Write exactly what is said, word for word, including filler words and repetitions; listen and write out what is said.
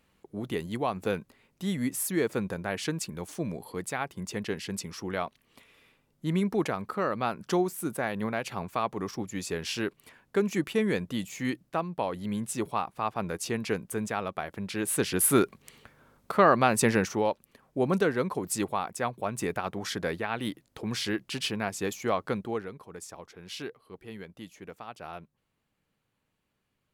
五点一万份，低于四月份等待申请的父母和家庭签证申请数量。移民部长科尔曼周四在牛奶厂发布的数据显示，根据偏远地区担保移民计划发放的签证增加了 百分之四十四。科尔曼先生说，我们的人口计划将缓解大都市的压力，同时支持那些需要更多人口的小城市和偏远地区的发展。